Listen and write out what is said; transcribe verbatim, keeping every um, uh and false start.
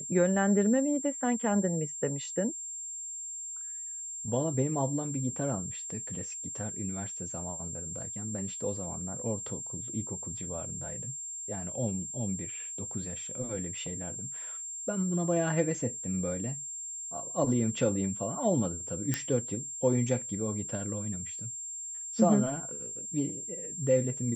Yönlendirme miydi, sen kendin mi istemiştin? Valla benim ablam bir gitar almıştı. Klasik gitar üniversite zamanlarındayken. Ben işte o zamanlar ortaokul, ilkokul civarındaydım. Yani on, on bir, dokuz yaş öyle bir şeylerdim. Ben buna bayağı heves ettim böyle. Al- Alayım çalayım falan. Olmadı tabii. Üç dört yıl oyuncak gibi o gitarla oynamıştım. Hı hı. Sonra e, bir e, devletin